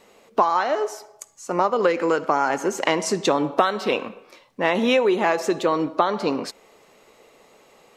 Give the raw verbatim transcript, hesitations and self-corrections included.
Buyers, some other legal advisors, and Sir John Bunting. Now here we have Sir John Bunting's